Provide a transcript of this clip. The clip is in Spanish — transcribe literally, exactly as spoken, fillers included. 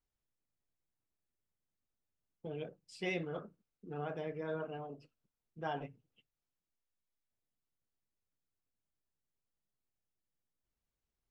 Pero sí, me, me va a tener que dar la revancha. Dale.